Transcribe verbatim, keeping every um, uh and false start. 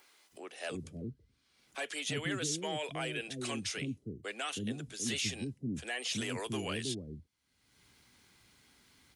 would help. Hi P J, we're a small island country. We're not in the position, financially or otherwise,